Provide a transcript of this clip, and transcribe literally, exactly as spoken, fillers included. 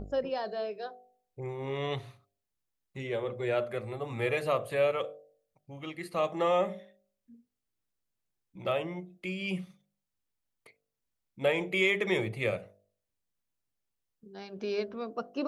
Answer ही आ जाएगा। हम्म, ठीक है, मेरे को याद करने तो मेरे हिसाब से यार गूगल की स्थापना नाइन्टी नाइन्टी एट में हुई थी यार। नाइन्टी एट में पक्की